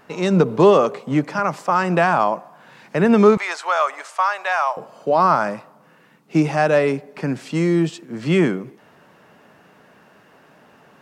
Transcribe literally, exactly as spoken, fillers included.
In the book, you kind of find out, and in the movie as well, you find out why he had a confused view.